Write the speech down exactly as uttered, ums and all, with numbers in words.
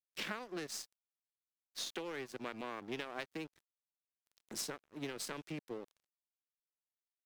countless stories of my mom. You know, I think some, you know, some people